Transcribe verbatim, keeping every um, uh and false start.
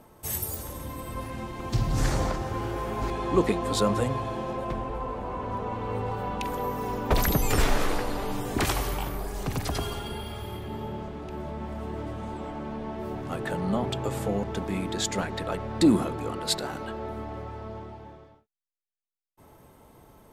Looking for something? I cannot afford to be distracted. I do hope you understand.